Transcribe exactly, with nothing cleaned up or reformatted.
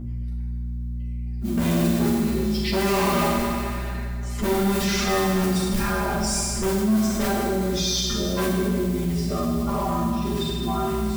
Powers, things that are destroyed in the subconscious mind.